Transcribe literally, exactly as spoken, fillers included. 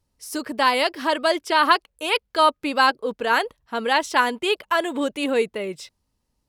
सुखदायक हर्बल चाहक एक कप पीबाक उपरान्त हमरा शान्तिक अनुभूति होइत अछि।